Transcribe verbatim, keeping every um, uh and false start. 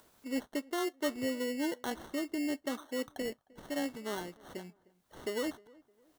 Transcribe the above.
Выступал под Лулулу особенно поход с развальцем, свой